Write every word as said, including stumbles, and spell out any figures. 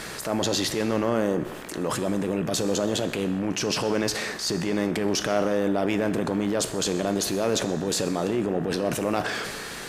Estamos asistiendo, ¿no? eh, lógicamente con el paso de los años, a que muchos jóvenes se tienen que buscar eh, la vida, entre comillas, pues en grandes ciudades como puede ser Madrid, como puede ser Barcelona,